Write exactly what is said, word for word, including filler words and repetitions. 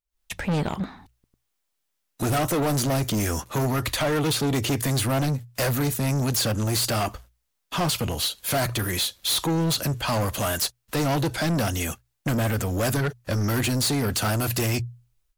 prenatal. Without the ones like you, who work tirelessly to keep things running, everything would suddenly stop. Hospitals, factories, schools, and power plants, they all depend on you, no matter the weather, emergency, or time of day.